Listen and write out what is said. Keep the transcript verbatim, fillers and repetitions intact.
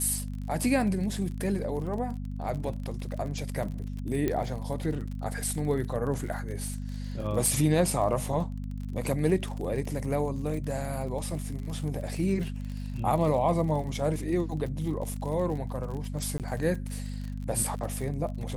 هتيجي عند الموسم الثالث او الرابع هتبطل، مش هتكمل. ليه؟ عشان خاطر هتحس انهم بيكرروا في الاحداث. أوه. بس في ناس اعرفها ما كملته وقالت لك لا والله ده وصل في الموسم الاخير عملوا عظمه ومش عارف ايه وجددوا الافكار وما كرروش نفس الحاجات، بس حرفيا لا، موسم